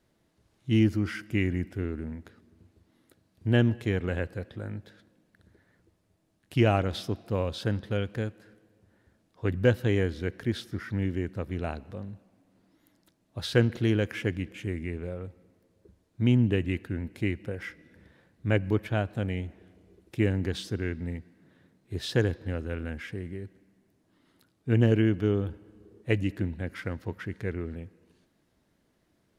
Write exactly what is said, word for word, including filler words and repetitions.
Jézus kéri tőlünk, nem kér lehetetlent. Kiárasztotta a szent lelket, hogy befejezze Krisztus művét a világban. A Szentlélek segítségével mindegyikünk képes megbocsátani, kiengesztelődni és szeretni az ellenségét. Önerőből egyikünknek sem fog sikerülni.